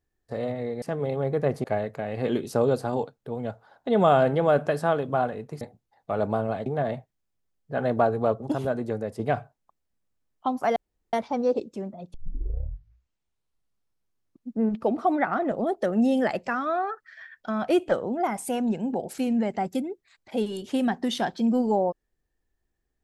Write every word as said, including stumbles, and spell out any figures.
Sẽ xem mấy mấy cái tài chính cái cái hệ lụy xấu cho xã hội đúng không nhỉ? Thế nhưng mà nhưng mà tại sao lại bà lại thích gọi là mang lại chính này? Dạo này bà thì bà cũng tham gia thị trường tài chính à? Không phải là tham gia thị trường tài chính, ừ, cũng không rõ nữa, tự nhiên lại có uh, ý tưởng là xem những bộ phim về tài chính. Thì khi mà tôi search trên Google